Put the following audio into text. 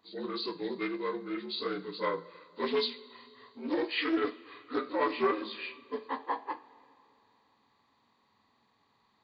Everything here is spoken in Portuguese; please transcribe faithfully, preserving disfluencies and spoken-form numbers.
o fornecedor dele não era o mesmo sempre, sabe? Então às vezes não tinha, então às vezes